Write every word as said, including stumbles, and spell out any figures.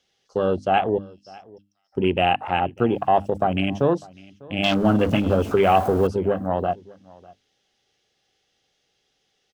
closed that was pretty bad, had pretty awful financials. And one of the things that was pretty awful was it wouldn't roll that